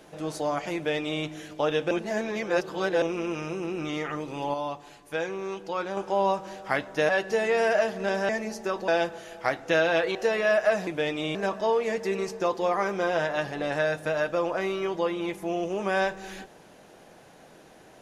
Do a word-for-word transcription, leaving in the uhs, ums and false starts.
تصاحبني قد بلغت خلني عذرا فانطلقا حتى أتيا أهلها استطاعا حتى أتيا أهل بني لقرية استطعما أهلها فأبوا أن يضيفوهما